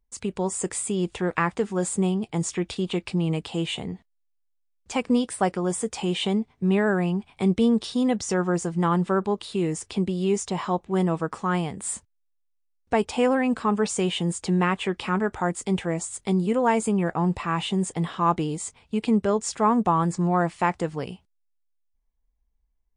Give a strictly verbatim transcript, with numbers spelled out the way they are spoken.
People succeed through active listening and strategic communication. Techniques like elicitation, mirroring, and being keen observers of nonverbal cues can be used to help win over clients. By tailoring conversations to match your counterpart's interests and utilizing your own passions and hobbies, you can build strong bonds more effectively.